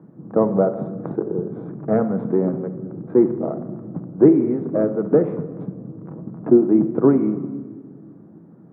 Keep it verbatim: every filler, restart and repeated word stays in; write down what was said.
talking about amnesty and the ceasefire. These as additions to the three